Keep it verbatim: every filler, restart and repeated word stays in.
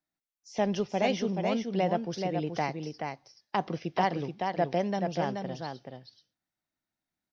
Se'ns ofereix un món ple de possibilitats. Aprofitar-lo depèn de nosaltres.